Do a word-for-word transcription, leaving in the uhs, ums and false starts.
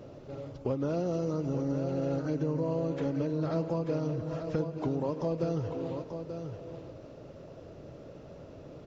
وما أدراك ما العقبة فك رقبة